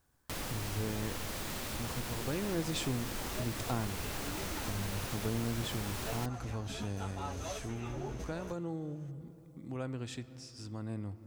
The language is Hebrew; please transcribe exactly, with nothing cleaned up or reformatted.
ואנחנו כבר באים עם איזשהו מטען. אנחנו באים עם איזשהו מטען כבר ש... שהוא קיים בנו אולי מראשית זמננו.